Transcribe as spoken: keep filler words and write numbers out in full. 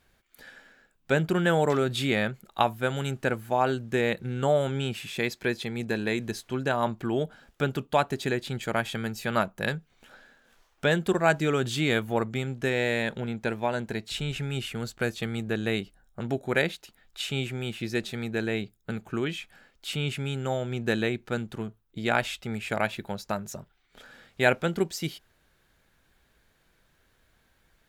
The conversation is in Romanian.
Pentru neurologie avem un interval de nouă mii și șaisprezece mii de lei destul de amplu pentru toate cele cinci orașe menționate. Pentru radiologie vorbim de un interval între cinci mii și unsprezece mii de lei în București, cinci mii și zece mii de lei în Cluj, cinci mii - nouă mii de lei pentru Iași, Timișoara și Constanța. Iar pentru psih